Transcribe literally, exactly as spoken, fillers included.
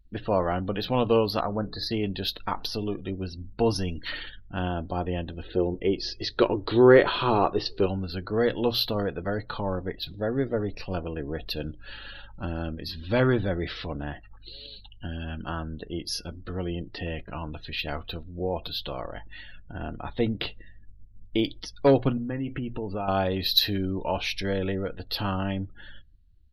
beforehand, but it's one of those that I went to see and just absolutely was buzzing uh, by the end of the film. It's it's got a great heart, this film. There's a great love story at the very core of it. It's very, very cleverly written. Um, it's very, very funny. Um, and it's a brilliant take on the fish out of water story. Um, I think it opened many people's eyes to Australia at the time.